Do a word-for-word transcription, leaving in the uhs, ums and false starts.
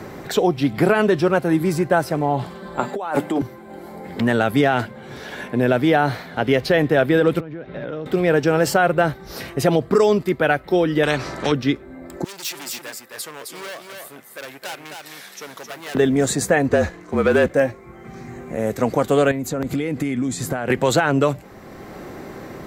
Oggi grande giornata di visita, siamo a Quartu, nella via, nella via adiacente alla via dell'autonomia regionale sarda, e siamo pronti per accogliere oggi quindici visite. Sono io per aiutarmi, sono in compagnia del mio assistente, come vedete, eh, tra un quarto d'ora iniziano i clienti, lui si sta riposando.